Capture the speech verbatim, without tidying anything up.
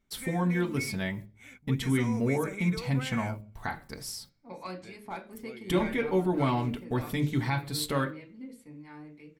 Transform your listening into a more intentional practice. Don't get overwhelmed or think you have to start